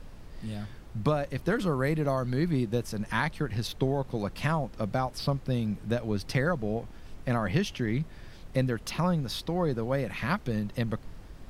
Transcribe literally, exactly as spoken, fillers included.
Yeah. But if there's a rated R movie that's an accurate historical account about something that was terrible in our history, and they're telling the story the way it happened, and be-